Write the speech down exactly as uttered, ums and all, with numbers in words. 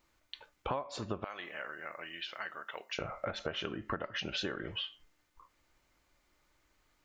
Parts of the valley area are used for agriculture, especially production of cereals.